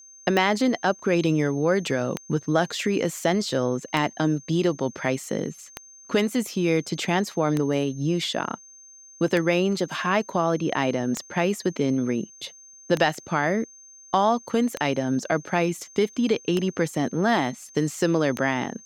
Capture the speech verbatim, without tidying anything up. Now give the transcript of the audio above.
Imagine upgrading your wardrobe with luxury essentials at unbeatable prices. Quince is here to transform the way you shop. With a range of high-quality items priced within reach. The best part? All Quince items are priced fifty to eighty percent less than similar brands.